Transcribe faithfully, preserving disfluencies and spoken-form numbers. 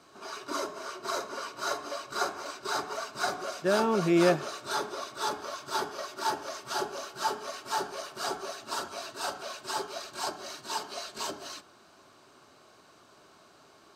Down here.